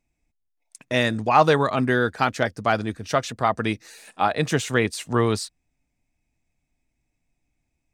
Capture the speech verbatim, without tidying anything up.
And while they were under contract to buy the new construction property, uh, interest rates rose